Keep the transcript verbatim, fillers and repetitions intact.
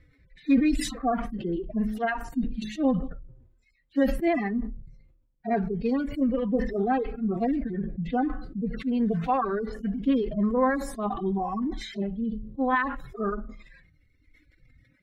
He reached across the gate and slapped Sneaky's shoulder. Just then, as the dancing little bits of light from the lantern jumped between the bars of the gate, and Laura saw a long, shaggy, black fur